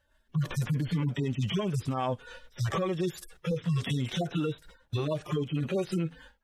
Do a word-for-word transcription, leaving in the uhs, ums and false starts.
Becoming P N G joins us now, psychologist, personality catalyst, life coach, and a person